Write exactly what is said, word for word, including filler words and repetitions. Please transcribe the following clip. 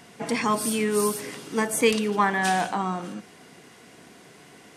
to help you. Let's say you want to um,